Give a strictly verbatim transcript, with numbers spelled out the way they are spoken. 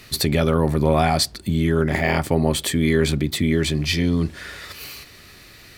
together over the last year and a half, almost two years. It'll be two years in June.